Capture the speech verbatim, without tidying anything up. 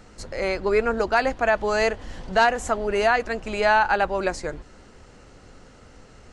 eh, gobiernos locales para poder dar seguridad y tranquilidad a la población.